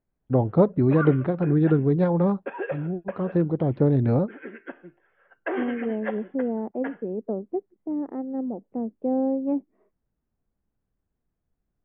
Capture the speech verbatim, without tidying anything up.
đoàn kết giữa gia đình, các thành viên gia đình với nhau đó. Anh muốn có thêm cái trò chơi này nữa. À, dạ, vậy thì à, em sẽ tổ chức cho anh một trò chơi nha.